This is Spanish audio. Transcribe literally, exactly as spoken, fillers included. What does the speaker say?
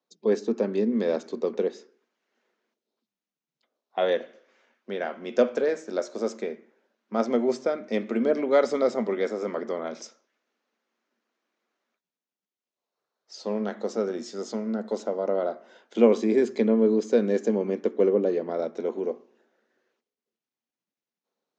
Después tú también me das tu top tres. A ver, mira, mi top tres de las cosas que más me gustan, en primer lugar son las hamburguesas de McDonald's. Son una cosa deliciosa, son una cosa bárbara. Flor, si dices que no me gusta en este momento, cuelgo la llamada, te lo juro.